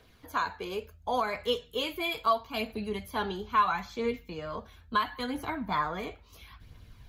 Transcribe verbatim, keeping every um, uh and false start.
topic, or it isn't okay for you to tell me how I should feel. My feelings are valid.